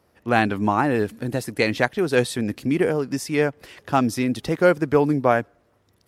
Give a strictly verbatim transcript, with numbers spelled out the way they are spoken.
Land of Mine, a fantastic Danish actor, was also in The Commuter earlier this year, comes in to take over the building by